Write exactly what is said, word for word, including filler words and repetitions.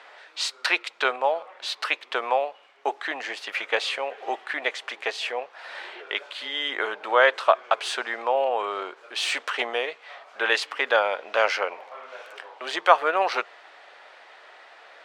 strictement, strictement aucune justification, aucune explication, et qui euh, doit être absolument euh, supprimée de l'esprit d'un d'un jeune. Nous y parvenons, je